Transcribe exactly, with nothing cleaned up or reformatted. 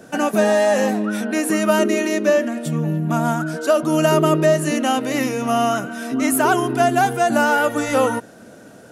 Niziba nilibe na chuma Shogula mapenzi na bima Isa umpele vela vuyo